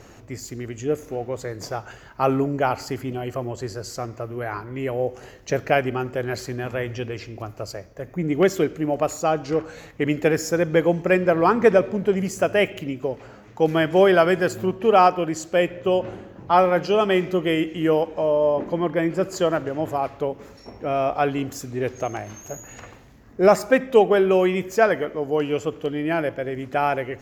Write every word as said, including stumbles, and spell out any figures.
tantissimi vigili del fuoco senza allungarsi fino ai famosi sessantadue anni o cercare di mantenersi nel range dei cinquantasette. Quindi questo è il primo passaggio che mi interesserebbe comprenderlo anche dal punto di vista tecnico, come voi l'avete strutturato rispetto al ragionamento che io oh, come organizzazione abbiamo fatto uh, all'I N P S direttamente. L'aspetto quello iniziale, che lo voglio sottolineare per evitare che